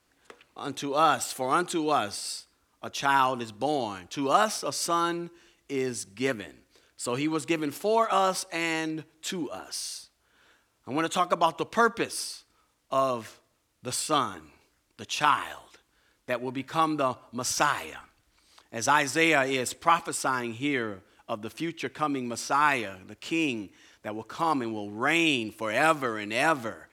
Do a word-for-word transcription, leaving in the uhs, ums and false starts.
Unto us, for unto us a child is born. To us a son is given. So he was given for us and to us. I want to talk about the purpose of the son, the child that will become the Messiah. As Isaiah is prophesying here of the future coming Messiah, the king that will come and will reign forever and ever.